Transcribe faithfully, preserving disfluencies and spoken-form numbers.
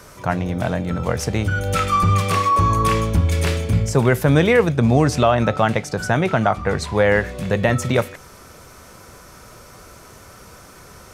Carnegie Mellon University. So we're familiar with the Moore's law in the context of semiconductors, where the density of